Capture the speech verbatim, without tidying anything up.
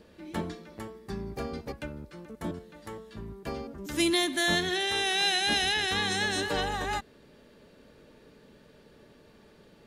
Vine de